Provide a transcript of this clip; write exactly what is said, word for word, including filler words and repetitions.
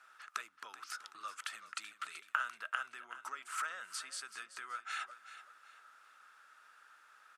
They both loved him deeply, and, and they were great friends. He said that they were...